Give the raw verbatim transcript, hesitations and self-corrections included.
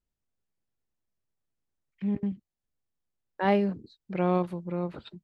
مم. ايوه، برافو برافو.